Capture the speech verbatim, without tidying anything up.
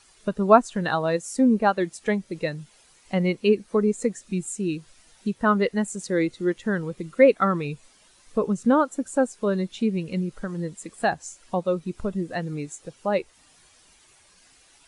But the western allies soon gathered strength again, and in eight forty-six B C he found it necessary to return with a great army, but was not successful in achieving any permanent success, although he put his enemies to flight.